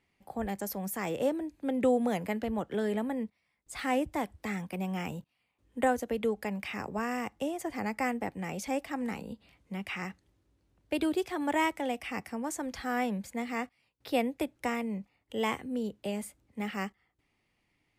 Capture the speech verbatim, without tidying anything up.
คนอาจจะสงสัยเอ๊ะมันมันดูเหมือนกันไปหมดเลยแล้วมันใช้แตกต่างกันยังไงเราจะไปดูกันค่ะว่าเอ๊ะสถานการณ์แบบไหนใช้คำไหนนะคะไปดูที่คำแรกกันเลยค่ะคำว่า sometimes นะคะเขียนติดกันและมี s นะคะ